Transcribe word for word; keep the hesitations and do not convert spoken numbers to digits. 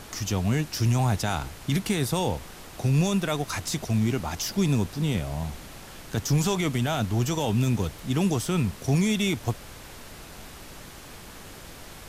규정을 준용하자 이렇게 해서 공무원들하고 같이 공휴일을 맞추고 있는 것뿐이에요. 그러니까 중소기업이나 노조가 없는 곳 이런 곳은 공휴일이 법